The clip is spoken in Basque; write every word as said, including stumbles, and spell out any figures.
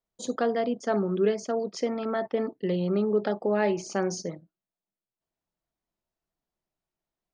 sukaldaritza mundura ezagutzen ematen lehenengotakoa izan zen.